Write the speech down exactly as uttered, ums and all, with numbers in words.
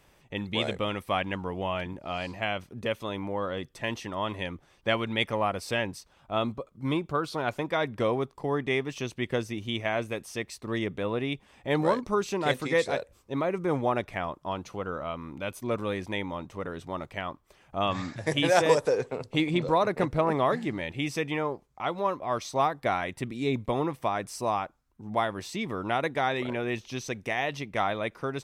and be right. the bona fide number one uh, and have definitely more attention on him, that would make a lot of sense. Um, but me personally, I think I'd go with Corey Davis just because he has that six three ability. And right. one person, Can't I forget, I, it might have been one account on Twitter. Um, that's literally his name on Twitter is one account. Um, he said he, he brought a compelling argument. He said, you know, I want our slot guy to be a bona fide slot wide receiver, not a guy that, right. you know, is just a gadget guy like Curtis